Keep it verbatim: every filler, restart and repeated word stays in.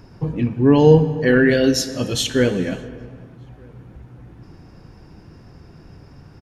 In rural areas of Australia.